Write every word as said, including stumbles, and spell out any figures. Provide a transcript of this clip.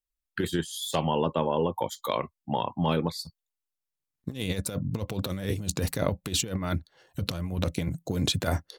pysy samalla tavalla koskaan ma- maailmassa. Niin, että lopulta ne ihmiset ehkä oppii syömään jotain muutakin kuin sitä